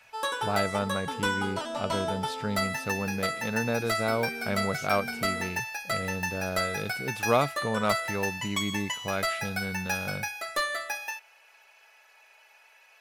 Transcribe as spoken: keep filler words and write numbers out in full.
live on my T V other than streaming. So when the internet is out, I'm without T V. And uh, it's, it's rough going off the old D V D collection and... Uh,